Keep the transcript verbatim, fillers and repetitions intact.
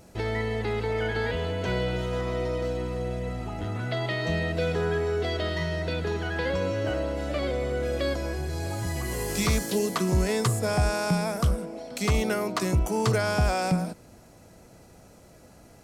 Tipo doença que não tem cura.